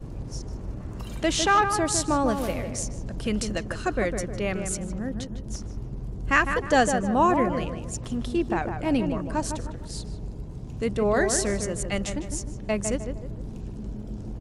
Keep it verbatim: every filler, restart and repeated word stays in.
The shops are small affairs, akin to the cupboards of Damascene merchants. Half a dozen modern ladies can keep out any more customers. The door serves as entrance, exit,